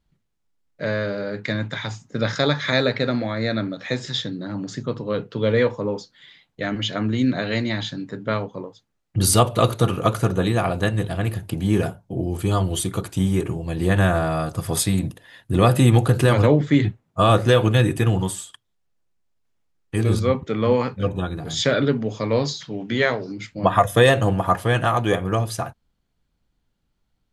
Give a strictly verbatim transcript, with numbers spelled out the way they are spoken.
آه كانت تحس... تدخلك حالة كده معينة، ما تحسش إنها موسيقى تغ- تجارية وخلاص. يعني مش عاملين أغاني عشان تتباع وخلاص. بالظبط، اكتر اكتر دليل على ده ان الاغاني كانت كبيره وفيها موسيقى كتير ومليانه تفاصيل. دلوقتي ممكن تلاقي اغنيه، متعوب فيها. اه تلاقي اغنيه دقيقتين ونص. ايه الهزار بالظبط، اللي هو ده يا جدعان؟ شقلب وخلاص وبيع ومش هم مهم. حرفيا هم حرفيا قعدوا يعملوها في ساعتين.